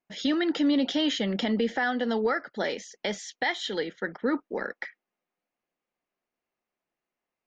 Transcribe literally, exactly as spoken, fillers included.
Human communication can be found in the workplace, especially for group work.